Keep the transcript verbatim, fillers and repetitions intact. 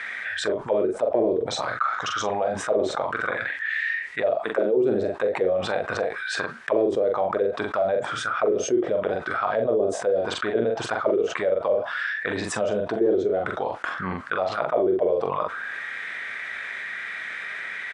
se vaatii sitä palautumisaikaa, koska se on ollut entistä raskaampi treeni. Ja mitä ne usein se tekee on se, että se, se palautusaika on pidetty, tai se harjoitussykli on pidetty ihan ennallaan sitä ja tässä pidennetty sitä harjoituskiertoa. Eli sitten se on synnytty vielä syvempi kuoppa. Mm. Ja taas lähdetään yli palautumaan.